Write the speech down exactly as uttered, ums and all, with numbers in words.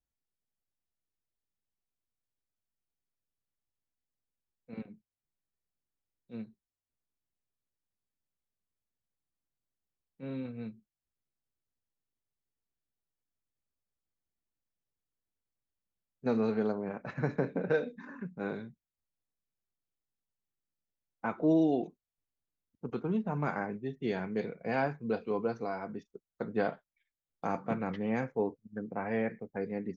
Hmm. Hmm. Hmm. Hmm. Nonton film ya. Eh, Aku sebetulnya sama aja sih ya, hampir ya sebelas dua belas lah habis kerja apa namanya full season terakhir terus akhirnya di